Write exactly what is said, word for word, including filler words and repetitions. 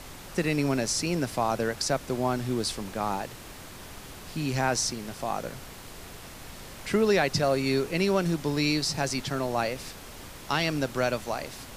that anyone has seen the Father except the one who is from God. He has seen the Father. Truly I tell you, anyone who believes has eternal life. I am the bread of life.